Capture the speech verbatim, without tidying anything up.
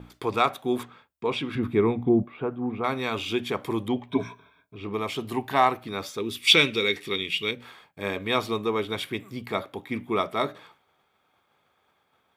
podatków poszlibyśmy w kierunku przedłużania życia produktów, żeby nasze drukarki, nasz cały sprzęt elektroniczny miał lądować na śmietnikach po kilku latach.